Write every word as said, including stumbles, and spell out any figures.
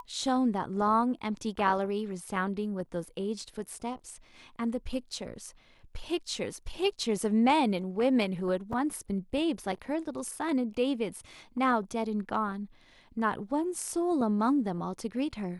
shown that long, empty gallery resounding with those aged footsteps, and the pictures, pictures, pictures of men and women who had once been babes like her little son and David's, now dead and gone, not one soul among them all to greet her.